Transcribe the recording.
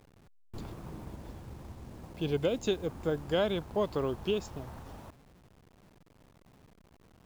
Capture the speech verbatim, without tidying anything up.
передайте это гарри поттеру песня